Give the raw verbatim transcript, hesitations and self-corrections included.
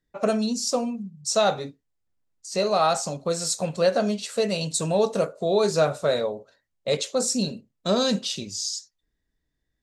Para mim são, sabe, sei lá, são coisas completamente diferentes. Uma outra coisa, Rafael, é tipo assim, antes.